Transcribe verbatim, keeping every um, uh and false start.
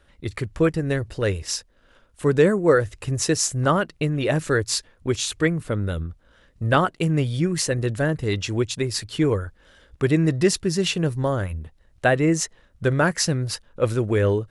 it could put in their place, for their worth consists not in the efforts which spring from them, not in the use and advantage which they secure, but in the disposition of mind, that is, the maxims of the will